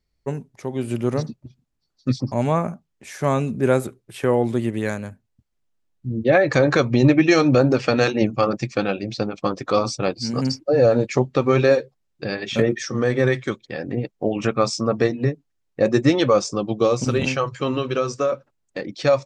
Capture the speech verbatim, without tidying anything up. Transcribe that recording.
Çok üzülürüm. Ama şu an biraz şey oldu gibi yani. Yani kanka beni biliyorsun, ben de Fenerliyim, fanatik Fenerliyim. Sen de fanatik Hı Galatasaraylısın hı. aslında. Yani çok da böyle e, şey düşünmeye gerek yok yani. Olacak aslında belli. Ya dediğin gibi aslında bu Hı Galatasaray'ın hı. şampiyonluğu biraz da ya iki hafta